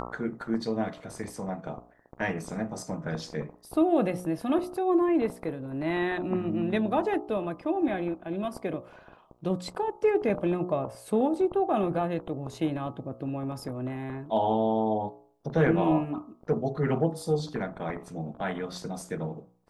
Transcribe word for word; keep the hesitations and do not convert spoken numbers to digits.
空、空調なんか効かせる必要なんかないですよね、パソコンに対して。そうですね。その必要はないですけれどね。ううんうん。でもガジん。ェットはまあ興味あり、ありますけど、どっちかっていうとやっぱりなんか掃除とかのガジェットが欲しいなとかって思いますよね。ああ、例えうば、ん。でも僕、ロボット掃除機なんかいつも愛用してますけど、